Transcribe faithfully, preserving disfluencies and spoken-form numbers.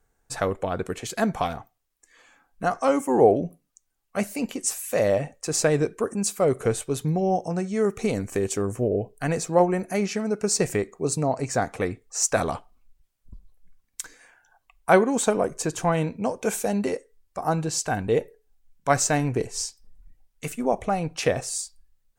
held by the British Empire. Now, overall, I think it's fair to say that Britain's focus was more on the European theatre of war, and its role in Asia and the Pacific was not exactly stellar. I would also like to try and not defend it, but understand it by saying this. If you are playing chess,